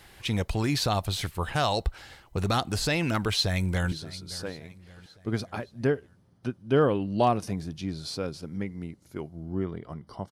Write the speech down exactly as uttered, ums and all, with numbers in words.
searching a police officer for help, with about the same number saying they're Jesus is saying. Because I there there are a lot of things that Jesus says that make me feel really uncomfortable.